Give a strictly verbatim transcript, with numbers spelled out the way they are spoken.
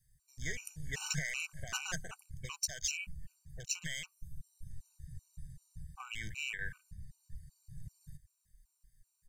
You, you okay? They touch you. What's your name? Are you here?